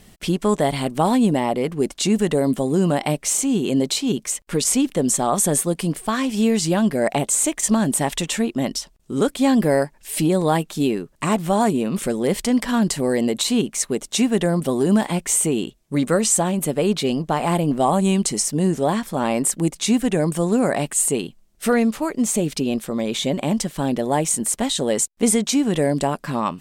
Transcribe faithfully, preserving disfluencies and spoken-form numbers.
People that had volume added with Juvederm Voluma X C in the cheeks perceived themselves as looking five years younger at six months after treatment. Look younger, feel like you. Add volume for lift and contour in the cheeks with Juvederm Voluma X C. Reverse signs of aging by adding volume to smooth laugh lines with Juvederm Volure X C. For important safety information and to find a licensed specialist, visit Juvederm dot com.